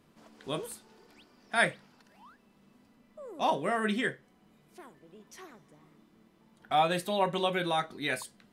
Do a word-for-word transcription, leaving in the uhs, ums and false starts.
Whoops. Hi. Oh, we're already here. Uh, they stole our beloved lock. Yes,